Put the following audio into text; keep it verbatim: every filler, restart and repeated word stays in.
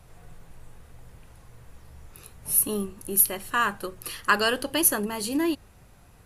Sim, isso é fato. Agora eu tô pensando, imagina aí